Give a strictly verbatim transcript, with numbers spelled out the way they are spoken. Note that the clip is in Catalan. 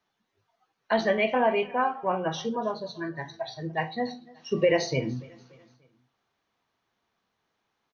Es denega la beca quan la suma dels esmentats percentatges supera cent.